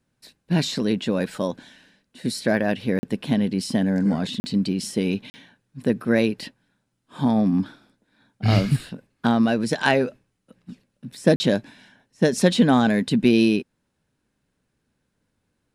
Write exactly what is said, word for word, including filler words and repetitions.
especially joyful to start out here at the Kennedy Center in Washington, D C, the great home of, um, I was, I, such a, such an honor to be